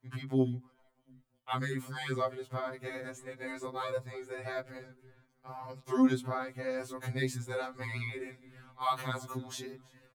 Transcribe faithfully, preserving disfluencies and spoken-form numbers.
people. I made friends off of this podcast, and there's a lot of things that happen um, through this podcast or connections that I've made and all kinds of cool shit.